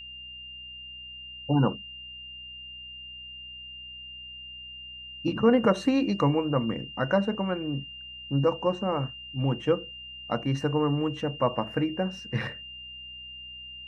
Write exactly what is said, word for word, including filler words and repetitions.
Bueno, icónico sí y común también. Acá se comen dos cosas mucho. Aquí se comen muchas papas fritas